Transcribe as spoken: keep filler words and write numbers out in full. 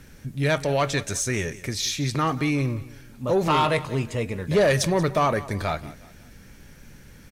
You have to watch it to see it, because she's not being methodically over, taking her down. Yeah, it's more methodic than cocky.